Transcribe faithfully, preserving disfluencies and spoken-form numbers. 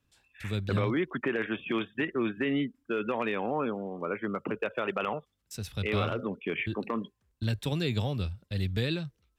Tout va bien. Eh ben oui, écoutez, là je suis au, Zé- au Zénith d'Orléans et on, voilà, je vais m'apprêter à faire les balances. Ça se prépare. Et voilà, donc je suis content. De... La tournée est grande, elle est belle.